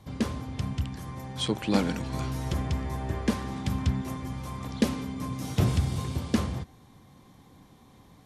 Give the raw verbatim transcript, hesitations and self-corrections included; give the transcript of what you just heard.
Soktular beni okula.